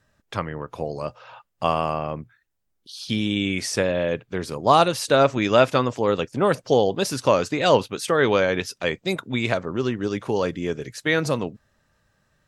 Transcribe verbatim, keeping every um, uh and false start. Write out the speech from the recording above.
Tommy Wirkola. Um, he said, there's a lot of stuff we left on the floor, like the North Pole, Missus Claus, the elves, but story-wise, I think we have a really, really cool idea that expands on the